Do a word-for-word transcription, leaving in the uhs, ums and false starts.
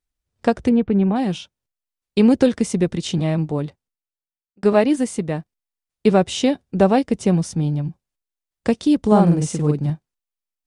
Как ты не понимаешь? И мы только себе причиняем боль. Говори за себя. И вообще, давай-ка тему сменим. Какие планы на сегодня?